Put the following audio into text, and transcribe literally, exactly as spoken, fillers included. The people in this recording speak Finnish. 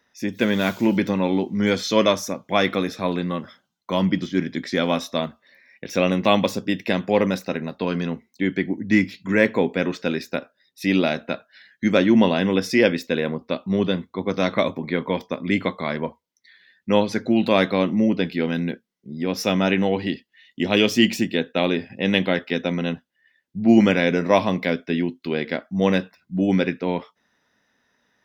Sitten nämä klubit on ollut myös sodassa paikallishallinnon kampitusyrityksiä vastaan. Että sellainen Tampassa pitkään pormestarina toiminut tyyppi kuin Dick Greco perusteli sitä sillä, että hyvä Jumala, en ole sievistelijä, mutta muuten koko tämä kaupunki on kohta likakaivo. No, se kulta-aika on muutenkin jo mennyt jossain määrin ohi. Ihan jo siksikin, että oli ennen kaikkea tämmöinen boomereiden rahankäyttöjuttu, eikä monet boomerit ole